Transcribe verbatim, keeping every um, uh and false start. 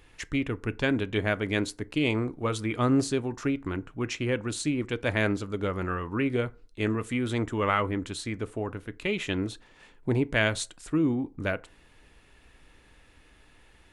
which Peter pretended to have against the king was the uncivil treatment which he had received at the hands of the governor of Riga in refusing to allow him to see the fortifications when he passed through that